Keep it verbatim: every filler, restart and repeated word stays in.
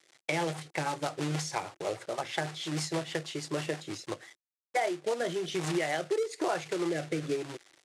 ela ficava um saco. Ela ficava chatíssima, chatíssima, chatíssima. E aí, quando a gente via ela... Por isso que eu acho que eu não me apeguei muito